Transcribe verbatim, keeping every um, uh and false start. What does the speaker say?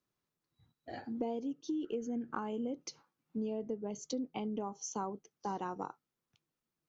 Beriki is an islet near the western end of South Tarawa.